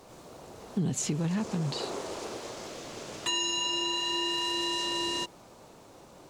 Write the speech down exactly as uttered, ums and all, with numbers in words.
And let's see what happened.